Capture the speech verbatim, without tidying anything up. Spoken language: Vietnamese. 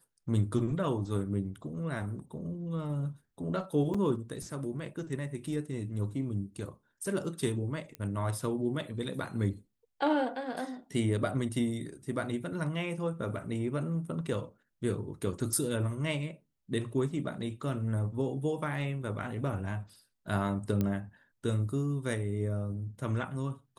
mình cứng đầu rồi, mình cũng làm cũng ờ, cũng đã cố rồi, tại sao bố mẹ cứ thế này thế kia, thì nhiều khi mình kiểu rất là ức chế bố mẹ và nói xấu bố mẹ với lại bạn mình. ờ ờ ờ Thì bạn mình thì thì bạn ấy vẫn lắng nghe thôi, và bạn ấy vẫn vẫn kiểu kiểu kiểu thực sự là lắng nghe ấy. Đến cuối thì bạn ấy còn ờ, vỗ vỗ vai em và bạn ấy bảo là à, Tường à Tường cứ về ờ, thầm lặng thôi,